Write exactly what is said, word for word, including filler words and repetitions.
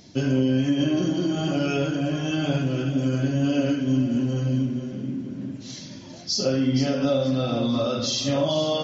سيدنا الأشياء